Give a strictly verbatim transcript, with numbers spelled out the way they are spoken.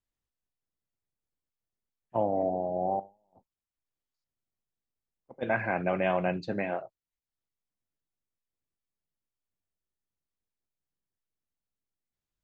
อ๋อก็เป็นอาหารแนวแนวนั้นใช่ไหมครับ